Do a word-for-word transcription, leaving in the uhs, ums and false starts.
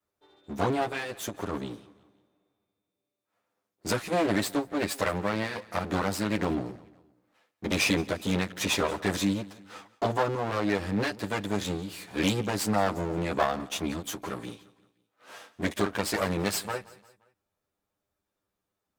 Voňavé cukroví. Za chvíli vystoupili z tramvaje a dorazili domů. Když jim tatínek přišel otevřít, ovanula je hned ve dveřích líbezná vůně vánočního cukroví. Viktorka si ani nesvlekla